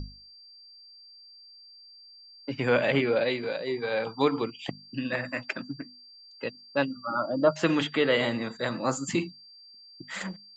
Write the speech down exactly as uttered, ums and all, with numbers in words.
ايوه ايوه ايوه ايوه بلبل. لا، كان كان استنى، نفس المشكله يعني، فاهم قصدي.